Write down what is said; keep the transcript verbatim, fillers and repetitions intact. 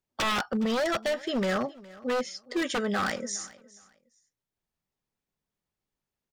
are a male and female with two juveniles.